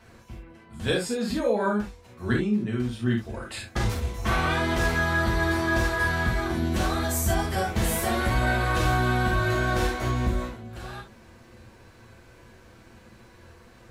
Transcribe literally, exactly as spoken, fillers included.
This is your Green News Report.